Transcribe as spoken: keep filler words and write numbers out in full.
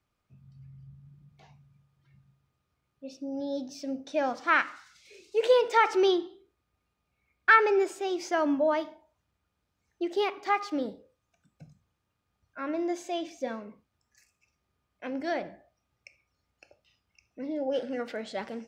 Just need some kills. Ha! You can't touch me! I'm in the safe zone, boy. You can't touch me. I'm in the safe zone. I'm good. I'm gonna wait here for a second.